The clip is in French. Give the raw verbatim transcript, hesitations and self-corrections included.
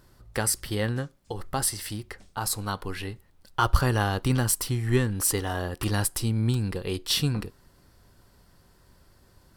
caspienne au Pacifique à son apogée. Après la dynastie Yuan, c'est la dynastie Ming et Qing.